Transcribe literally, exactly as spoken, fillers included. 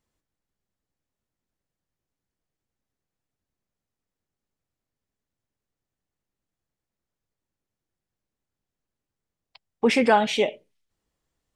不是装饰。